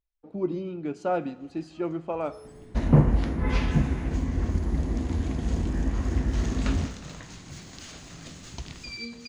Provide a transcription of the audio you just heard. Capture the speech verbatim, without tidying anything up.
Coringa, sabe? Não sei se você já ouviu falar.